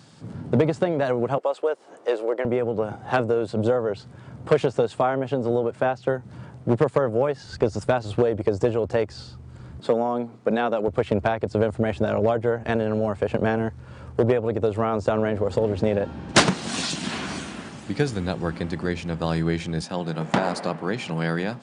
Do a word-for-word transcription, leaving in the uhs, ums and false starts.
The biggest thing that it would help us with is we're going to be able to have those observers push us those fire missions a little bit faster. We prefer voice because it's the fastest way, because digital takes so long, but now that we're pushing packets of information that are larger and in a more efficient manner, we'll be able to get those rounds downrange where soldiers need it. Because the network integration evaluation is held in a vast operational area,